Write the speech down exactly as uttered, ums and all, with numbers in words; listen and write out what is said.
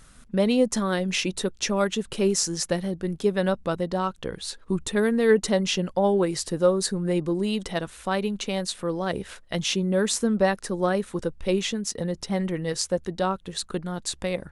Many a time she took charge of cases that had been given up by the doctors, who turned their attention always to those whom they believed had a fighting chance for life, and she nursed them back to life with a patience and a tenderness that the doctors could not spare.